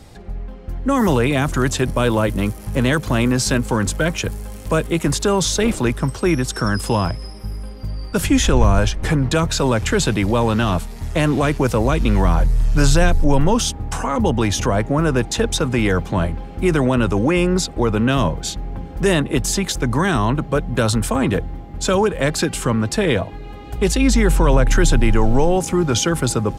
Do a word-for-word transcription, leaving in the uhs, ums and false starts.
Normally, after it's hit by lightning, an airplane is sent for inspection, but it can still safely complete its current flight. The fuselage conducts electricity well enough, and like with a lightning rod, the zap will most probably strike one of the tips of the airplane, either one of the wings or the nose. Then it seeks the ground but doesn't find it, so it exits from the tail. It's easier for electricity to roll through the surface of the